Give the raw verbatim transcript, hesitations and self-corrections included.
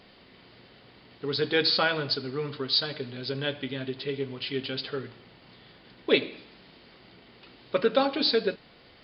There was a dead silence in the room for a second as Annette began to take in what she had just heard. Wait, but the doctor said that